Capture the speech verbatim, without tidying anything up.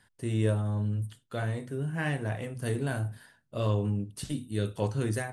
Thì ờ, cái thứ hai là em thấy là ờ, chị ờ, có thời gian